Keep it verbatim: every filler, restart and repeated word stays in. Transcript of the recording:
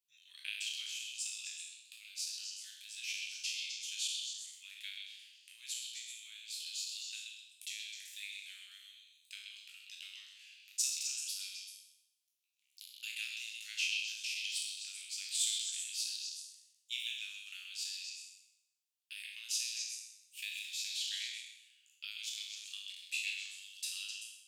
more ask questions that like put us in a weird position, but she was just more of like a boys will be boys, just let them do their thing in their room, don't open up the door. But sometimes though, I got the impression that she just thought that I was like super innocent, even though when I was in, I want to say like fifth or sixth grade, I was going on the computer all the time,